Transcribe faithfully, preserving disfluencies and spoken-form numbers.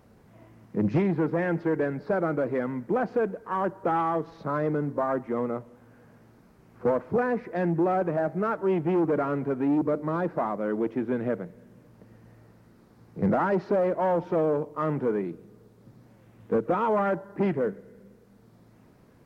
And Jesus answered and said unto him, Blessed art thou, Simon Bar-Jonah, for flesh and blood hath not revealed it unto thee, but my Father which is in heaven. And I say also unto thee, that thou art Peter,